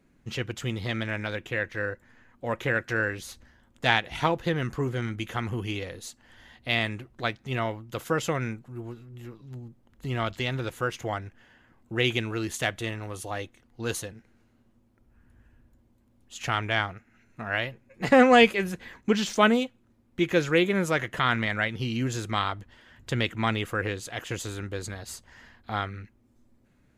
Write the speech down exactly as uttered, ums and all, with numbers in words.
between him and another character or characters that help him improve him and become who he is. And like, you know, the first one, you know, at the end of the first one, Reagan really stepped in and was like, listen, just calm down. All right. And like, it's, which is funny because Reagan is like a con man, right? And he uses mob to make money for his exorcism business. Um,